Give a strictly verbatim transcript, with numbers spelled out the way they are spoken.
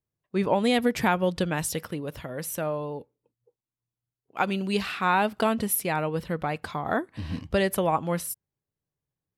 We've only ever traveled domestically with her. So, I mean, we have gone to Seattle with her by car, mm-hmm. but it's a lot more